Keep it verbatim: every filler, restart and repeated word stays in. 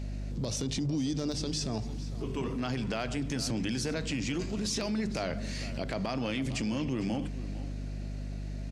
bastante imbuída nessa missão. Doutor, na realidade a intenção deles era atingir o policial militar. Acabaram aí vitimando o irmão